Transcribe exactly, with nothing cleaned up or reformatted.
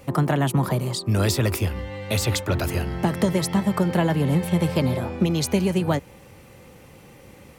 contra las mujeres. No es elección, es explotación. Pacto de Estado contra la violencia de género. Ministerio de Igualdad.